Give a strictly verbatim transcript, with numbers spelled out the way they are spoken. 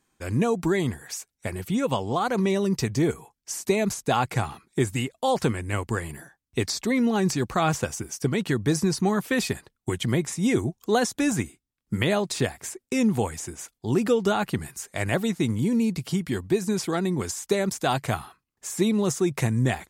The no-brainers. And if you have a lot of mailing to do, Stamps dot com is the ultimate no-brainer. It streamlines your processes to make your business more efficient, which makes you less busy. Mail checks, invoices, legal documents, and everything you need to keep your business running with Stamps dot com. Seamlessly connect